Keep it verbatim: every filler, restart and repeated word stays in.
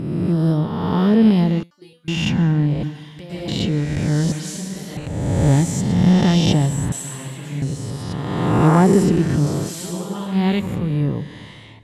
you will automatically return to your parasympathetic. I want this to be automatic for you.